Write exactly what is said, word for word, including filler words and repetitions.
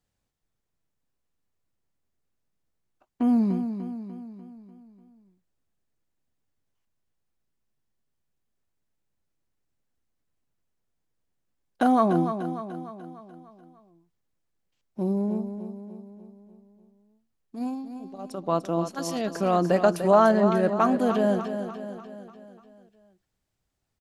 음. 어. 오. 음, 맞아, 맞아. 사실 그런 내가 좋아하는 류의 빵들은